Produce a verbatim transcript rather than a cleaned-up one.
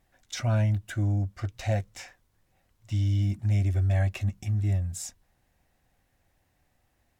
trying to protect the Native American Indians.